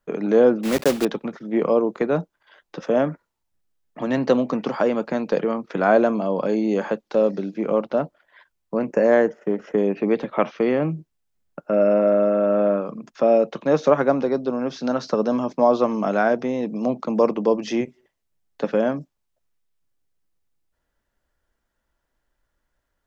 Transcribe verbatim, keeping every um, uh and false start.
اللي هي ميتا بتقنية الفي ار وكده، انت فاهم. وان انت ممكن تروح اي مكان تقريبا في العالم او اي حتة بالفي ار ده، وانت قاعد في في في بيتك حرفيا. آه فالتقنية الصراحة جامدة جدا، ونفسي ان انا استخدمها في معظم العابي، ممكن برضو بابجي، انت فاهم.